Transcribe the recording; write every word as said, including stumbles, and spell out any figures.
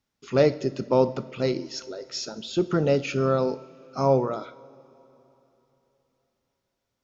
reflected about the place like some supernatural aura.